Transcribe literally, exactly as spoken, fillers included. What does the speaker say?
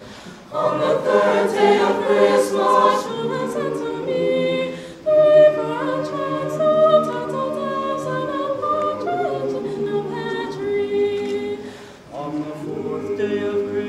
On the third day of Christmas, who has sent to me three branches of turtle doves and a partridge in a pear tree. On the fourth day of Christmas,